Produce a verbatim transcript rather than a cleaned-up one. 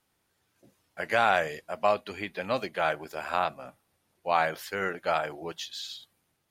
A guy about to hit another guy with a hammer while third guy watches.